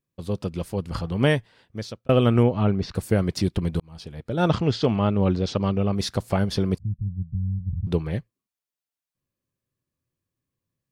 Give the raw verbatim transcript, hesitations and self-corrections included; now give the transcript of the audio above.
זאת הדלפות וכדומה, מספר לנו על משקפי המציאות המדומה של אפל. אנחנו שמענו על זה, שמענו על המשקפיים של המציאות המדומה.